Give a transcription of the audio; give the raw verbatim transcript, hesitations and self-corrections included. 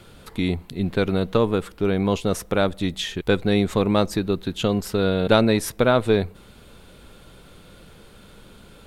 internetowe, w której można sprawdzić pewne informacje dotyczące danej sprawy.